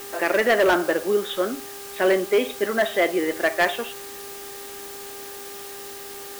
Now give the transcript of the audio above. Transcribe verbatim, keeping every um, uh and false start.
La carrera de Lambert Wilson s'alenteix per una sèrie de fracassos